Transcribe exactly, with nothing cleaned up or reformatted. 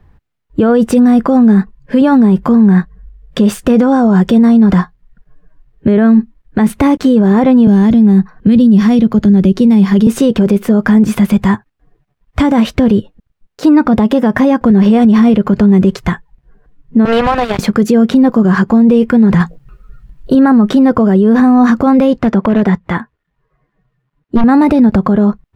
陽一が行こうが、不与が行こうが、決してドアを開けないのだ。無論、マスターキーはあるにはあるが、無理に入ることのできない激しい拒絶を感じさせた。ただ一人、キノコだけがかや子の部屋に入ることができた。飲み物や食事をキノコが運んでいくのだ。今もキノコが夕飯を運んでいったところだった。今までのところ、